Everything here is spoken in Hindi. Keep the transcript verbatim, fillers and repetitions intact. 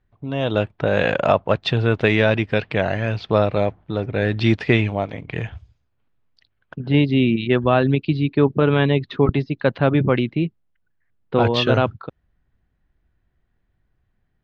नहीं लगता है, आप अच्छे से तैयारी करके आए हैं इस बार, आप लग रहा है जीत के ही मानेंगे। जी जी, ये वाल्मीकि जी के ऊपर मैंने एक छोटी सी कथा भी पढ़ी थी। तो अच्छा। अगर आप